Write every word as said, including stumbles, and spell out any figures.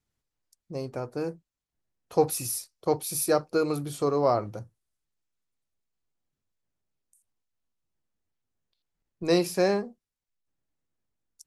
Neydi adı? Topsis. Topsis yaptığımız bir soru vardı. Neyse,